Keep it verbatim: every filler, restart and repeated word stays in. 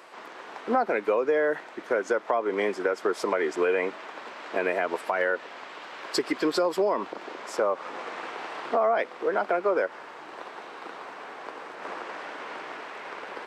I'm not going to go there because that probably means that that's where somebody is living and they have a fire to keep themselves warm. So, all right, we're not going to go there.